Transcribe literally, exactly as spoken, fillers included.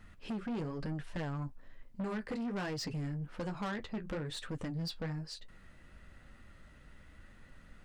He reeled and fell, nor could he rise again, for the heart had burst within his breast.